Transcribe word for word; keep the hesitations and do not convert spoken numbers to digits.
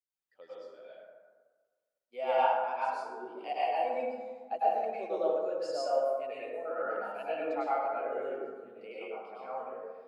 because of that. Yeah, absolutely. I, I think I think people don't put themselves in a corner enough. I know we talked about earlier the dating on the calendar.